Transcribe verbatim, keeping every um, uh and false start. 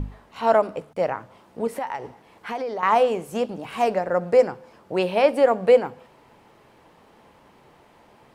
حرم الترعه وسأل هل اللي عايز يبني حاجه لربنا ويهادي ربنا